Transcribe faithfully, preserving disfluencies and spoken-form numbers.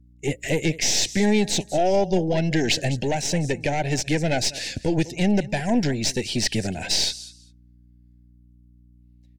experience all the wonders and blessing that God has given us, but within the boundaries that he's given us.